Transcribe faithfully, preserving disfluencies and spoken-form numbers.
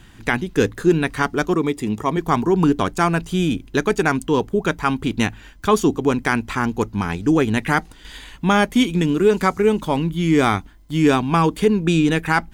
การที่เกิดขึ้นนะครับแล้วก็รวมไปถึงพร้อมให้ความร่วมมือต่อเจ้าหน้าที่แล้วก็จะนำตัวผู้กระทำผิดเนี่ยเข้าสู่กระบวนการทางกฎหมายด้วยนะครับมาที่อีกหนึ่งเรื่องครับเรื่องของเหยื่อเหยื่อ Mountain Bee นะครับ